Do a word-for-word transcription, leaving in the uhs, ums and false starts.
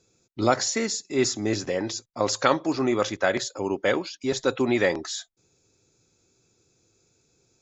L'accés és més dens als campus universitaris europeus i estatunidencs.